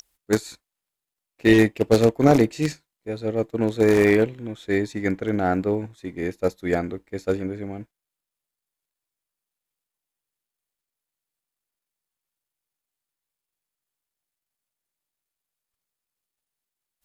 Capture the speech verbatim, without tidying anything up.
Pues, ¿qué, qué ha pasado con Alexis? Que hace rato no sé de él, no sé, sigue entrenando, sigue, está estudiando, ¿qué está haciendo ese man?